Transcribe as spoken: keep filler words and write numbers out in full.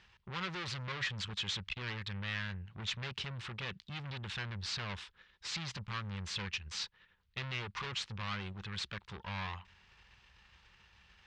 One of those emotions which are superior to man, which make him forget even to defend himself, seized upon the insurgents, and they approached the body with a respectful awe.